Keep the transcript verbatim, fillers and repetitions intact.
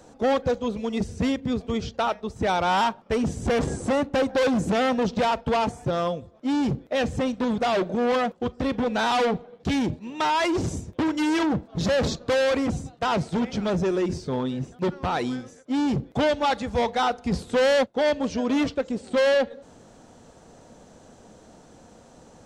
Contas dos municípios do estado do Ceará tem sessenta e dois anos de atuação e é, sem dúvida alguma, o tribunal que mais puniu gestores das últimas eleições no país. E, como advogado que sou, como jurista que sou,